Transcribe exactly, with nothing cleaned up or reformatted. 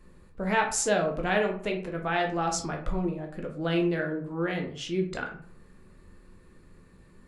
Perhaps so, but I don't think that if I had lost my pony, I could have lain there and grinned as you've done.